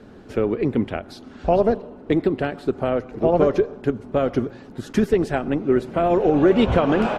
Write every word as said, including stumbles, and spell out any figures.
So income tax. All of it? Income tax, the power, to, the power to, to, power to, there's two things happening. There is power already coming.